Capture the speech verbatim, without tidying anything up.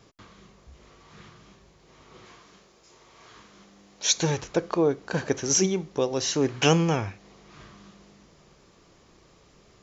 Что это такое? Как это заебало все? Да на!